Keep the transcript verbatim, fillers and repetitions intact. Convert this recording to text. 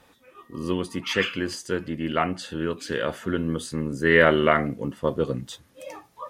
So ist die Checkliste, die die Landwirte erfüllen müssen, sehr lang und verwirrend.